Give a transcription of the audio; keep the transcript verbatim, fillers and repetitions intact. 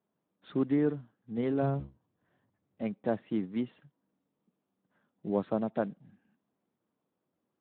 Sudhir, Neila, and Kasiviswanathan.